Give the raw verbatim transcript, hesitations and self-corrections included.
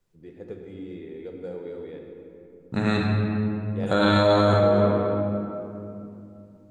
دي الحتت دي جامدة أوي أوي يعني. مهم. يعني أنا آه